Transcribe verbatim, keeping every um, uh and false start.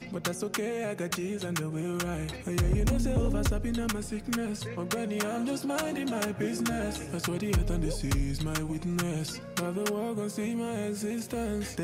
But that's okay, I got G's and the wheel right. Oh yeah, you know say overstepping on my sickness. Oh granny, I'm just minding my business. That's why the earth and the sea is my witness. Now the world gon' see my existence.